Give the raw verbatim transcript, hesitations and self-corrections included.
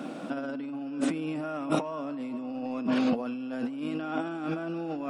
هم فيها خالدون والذين آمنوا